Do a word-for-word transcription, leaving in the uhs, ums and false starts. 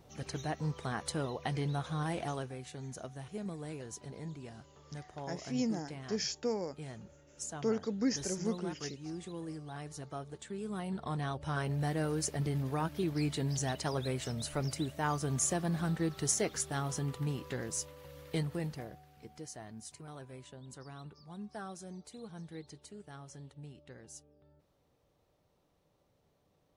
the Tibetan Plateau and in the high elevations of the Himalayas in India, Nepal Афина, and Bhutan. Ты что? In summer, Только быстро the snow leopard usually lives above the tree line on alpine meadows and in rocky regions at elevations from two thousand seven hundred to six thousand meters. In winter, it descends to elevations around one thousand two hundred to two thousand meters.